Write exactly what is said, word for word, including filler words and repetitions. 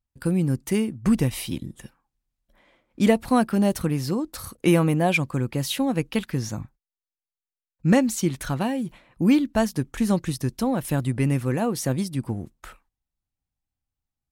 communauté Buddhafield. Il apprend à connaître les autres et emménage en colocation avec quelques-uns. Même s'il travaille, Will passe de plus en plus de temps à faire du bénévolat au service du groupe.